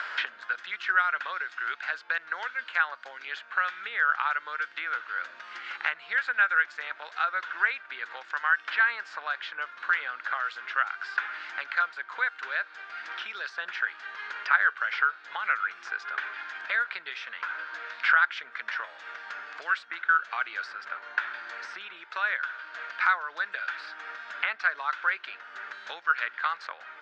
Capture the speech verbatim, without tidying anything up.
The Future Automotive Group has been Northern California's premier automotive dealer group. And here's another example of a great vehicle from our giant selection of pre-owned cars and trucks. And comes equipped with keyless entry, tire pressure monitoring system, air conditioning, traction control, four-speaker audio system, C D player, power windows, anti-lock braking, overhead console,